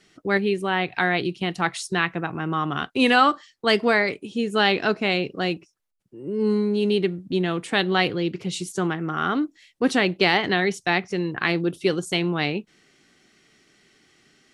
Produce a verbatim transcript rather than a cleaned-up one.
where he's like, all right, you can't talk smack about my mama, you know, like where he's like, okay, like mm, you need to, you know, tread lightly because she's still my mom, which I get and I respect. And I would feel the same way.